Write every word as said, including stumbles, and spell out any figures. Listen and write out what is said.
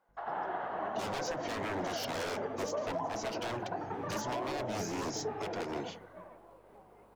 Die wasserverwendende Schall ist vom Wasserstand des Magmavisiers abhängig.